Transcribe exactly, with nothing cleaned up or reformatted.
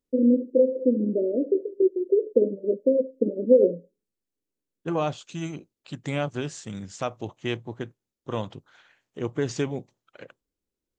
Foi muito profunda. Eu sei que vocês estão pensando, você tem a ver? Eu acho que, que tem a ver sim, sabe por quê? Porque, pronto, eu percebo.